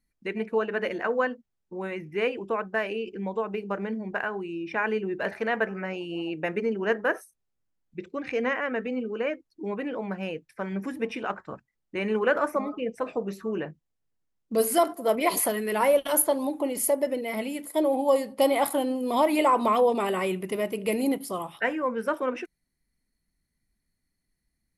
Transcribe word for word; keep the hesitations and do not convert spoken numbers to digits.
ده ابنك هو اللي بدأ الاول وازاي، وتقعد بقى ايه الموضوع بيكبر منهم بقى ويشعلل، ويبقى الخناقه بدل ما هي ما بين الولاد بس، بتكون خناقه ما بين الولاد وما بين الامهات، فالنفوس بتشيل اكتر، لان الولاد اصلا ممكن يتصالحوا بسهوله. بالظبط، ده بيحصل ان العيل اصلا ممكن يتسبب ان اهاليه يتخانقوا، وهو التاني اخر النهار يلعب معاه هو مع العيل، بتبقى تتجنني بصراحه. ايوه بالظبط، وانا بشوف